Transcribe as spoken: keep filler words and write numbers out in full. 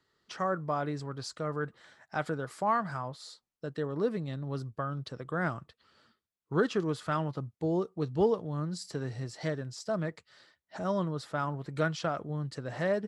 charred bodies were discovered after their farmhouse that they were living in was burned to the ground. Richard was found with a bullet with bullet wounds to the, his head and stomach. Helen was found with a gunshot wound to the head